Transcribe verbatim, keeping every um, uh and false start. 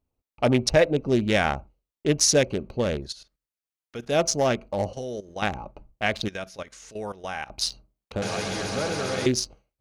I mean, technically, yeah, it's second place, but that's like a whole lap. Actually, that's like four laps. Because like you're running a race,